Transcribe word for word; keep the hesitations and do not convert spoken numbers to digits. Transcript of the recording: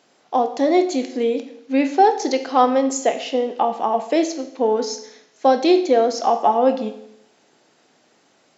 Alternatively, refer to the comments section of our Facebook post for details of our gift.